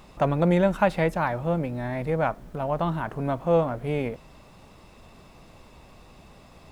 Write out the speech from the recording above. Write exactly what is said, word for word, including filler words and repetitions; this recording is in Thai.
แต่มันก็มีเรื่องค่าใช้จ่ายเพิ่มอีกไงที่แบบเราก็ต้องหาทุนมาเพิ่มอ่ะพี่